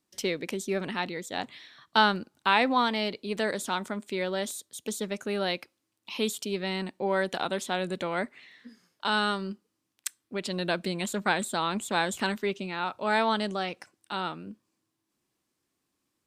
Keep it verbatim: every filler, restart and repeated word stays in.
too, because you haven't had yours yet. Um, I wanted either a song from Fearless, specifically like Hey Steven or The Other Side of the Door, um, which ended up being a surprise song, so I was kind of freaking out. Or I wanted like um,